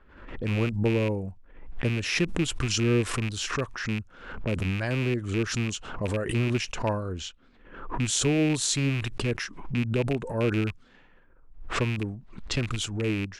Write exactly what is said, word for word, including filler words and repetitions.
and went below, and the ship was preserved from destruction by the manly exertions of our English tars, whose souls seemed to catch redoubled ardor from the tempest's rage.